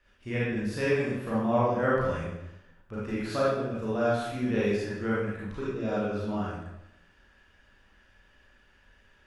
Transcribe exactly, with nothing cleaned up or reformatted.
He had been saving for a model airplane, but the excitement of the last few days had driven it completely out of his mind.